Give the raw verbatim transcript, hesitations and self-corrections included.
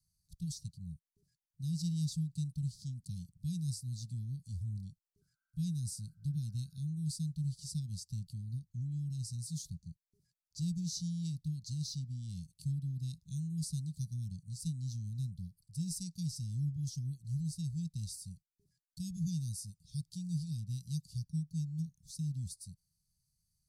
不当指摘も、ナイジェリア証券取引委員会バイナンスの事業を違法に、バイナンスドバイで暗号資産取引サービス提供の運用ライセンス取得、ジェイブイシーイーエー と ジェイシービーエー 共同で暗号資産に関わるにせんにじゅうよねんど税制改正要望書を日本政府へ提出。カーブファイナンスハッキング被害で約ひゃくおくえんの不正流出。